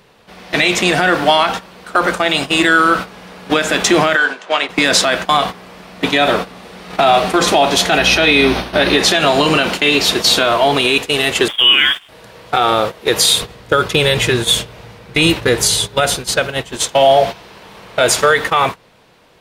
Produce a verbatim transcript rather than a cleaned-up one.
an eighteen hundred watt carpet cleaning heater with a two hundred twenty P S I pump together. Uh, first of all, just kind of show you, uh, it's in an aluminum case. It's uh, only eighteen inches. Uh, it's thirteen inches deep. It's less than seven inches tall. Uh, it's very compact.